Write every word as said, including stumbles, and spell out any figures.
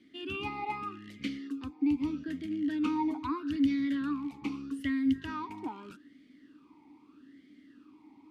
अपने घर को तुम बना लो आज न्यारा।